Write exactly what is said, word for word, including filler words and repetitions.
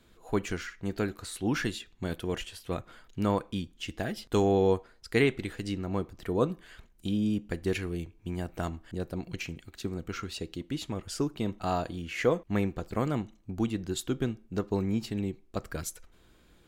хочешь не только слушать мое творчество, но и читать, то скорее переходи на мой Patreon и поддерживай меня там. Я там очень активно пишу всякие письма, рассылки, а еще моим патронам будет доступен дополнительный подкаст.